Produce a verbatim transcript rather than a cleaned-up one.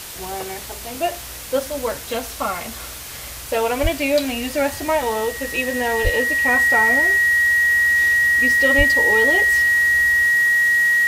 one or something, but this will work just fine. So what I'm going to do, I'm going to use the rest of my oil, because even though it is a cast iron, you still need to oil it.